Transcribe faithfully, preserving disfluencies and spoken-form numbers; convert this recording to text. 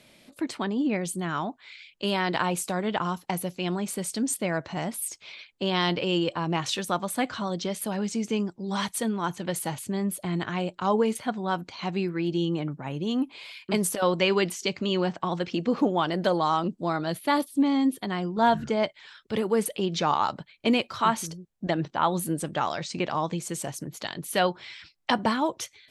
for twenty years now. And I started off as a family systems therapist and a, a master's level psychologist. So I was using lots and lots of assessments, and I always have loved heavy reading and writing. And so they would stick me with all the people who wanted the long form assessments, and I loved it, but it was a job and it cost mm-hmm. them thousands of dollars to get all these assessments done. So about